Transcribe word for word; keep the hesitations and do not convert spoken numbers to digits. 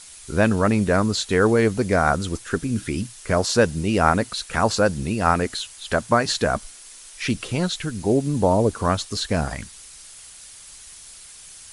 Then running down the stairway of the gods with tripping feet, Chalcedony, onyx, Chalcedony, onyx, step by step, she cast her golden ball across the sky.